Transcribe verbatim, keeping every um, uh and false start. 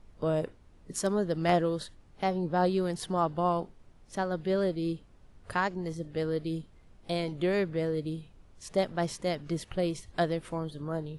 or some of the metals having value in small bulk, salability, cognizability, and durability step by step displaced other forms of money.